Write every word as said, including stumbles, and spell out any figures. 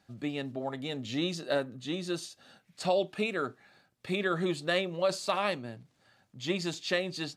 being born again. Jesus, uh, Jesus told Peter, Peter, whose name was Simon, Jesus changed his